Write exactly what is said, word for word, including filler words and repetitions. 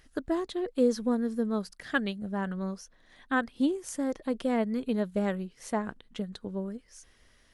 The badger is one of the most cunning of animals, and he said again in a very sad, gentle voice,